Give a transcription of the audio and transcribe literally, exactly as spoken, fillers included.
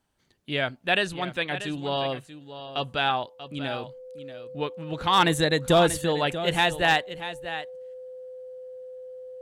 Yeah, that is yeah, one thing I do love, I do love about, about you know you know Wakan is that it does feel like it, it has that it has that